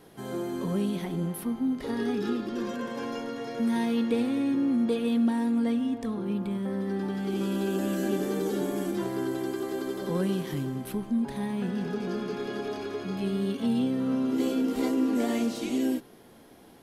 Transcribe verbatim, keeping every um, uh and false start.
Ôi hạnh phúc thay, Ngài đến để mang lấy tội đời. Ôi hạnh phúc thay, vì yêu nên thân Ngài chịu